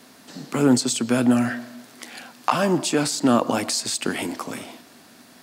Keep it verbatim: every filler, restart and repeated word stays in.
Brother and Sister Bednar, I'm just not like Sister Hinckley.